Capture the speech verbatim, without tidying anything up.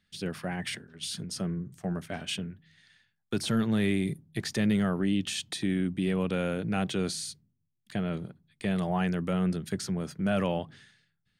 their fractures in some form or fashion. But certainly extending our reach to be able to not just kind of, again, align their bones and fix them with metal,